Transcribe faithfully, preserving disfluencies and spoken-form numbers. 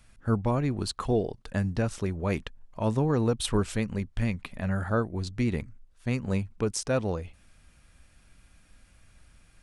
Her body was cold and deathly white, although her lips were faintly pink and her heart was beating, faintly but steadily.